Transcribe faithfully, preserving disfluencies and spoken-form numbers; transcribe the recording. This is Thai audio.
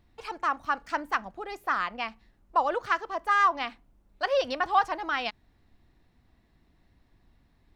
ไม่ทำตามความคำสั่งของผู้โดยสารไงบอกว่าลูกค้าคือพระเจ้าไงแล้วที่อย่างนี้มาโทษฉันทำไมอ่ะ